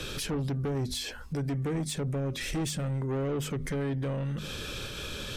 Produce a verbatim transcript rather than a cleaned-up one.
Debates. The debates about Hsing were also carried on.